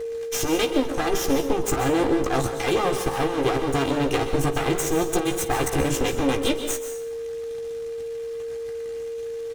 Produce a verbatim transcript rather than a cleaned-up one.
Schnecken, kleine Schnecken, Quallen und auch Eierschalen werden da in den Gärten verteilt, damit es bald keine Schnecken mehr gibt.